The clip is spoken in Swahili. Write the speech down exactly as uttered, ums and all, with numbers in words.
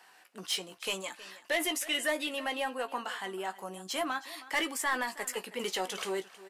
nchini Kenya. Mpenzi msikilizaji, ni imani yangu ya kwamba hali yako ni njema. Karibu sana katika kipindi cha watoto wetu